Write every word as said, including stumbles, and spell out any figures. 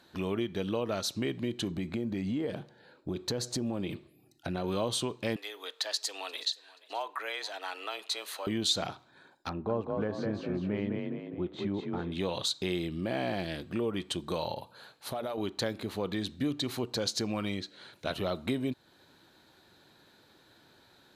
Glory, the Lord has made me to begin the year with testimony, and I will also end it with testimonies. More grace and anointing for you, sir. And God's blessings remain with you and yours. Amen. Glory to God. Father, we thank you for these beautiful testimonies that you have given.